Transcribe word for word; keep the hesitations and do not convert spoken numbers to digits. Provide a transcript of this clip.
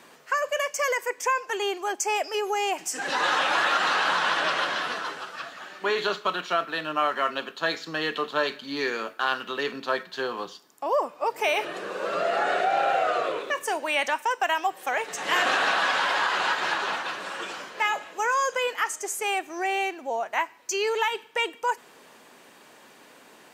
How can I tell if a trampoline will take me weight? We just put a trampoline in our garden. If it takes me, it'll take you, and it'll even take the two of us. Oh, OK. That's a weird offer, but I'm up for it. Um, now, we're all being asked to save rainwater. Do you like big butts?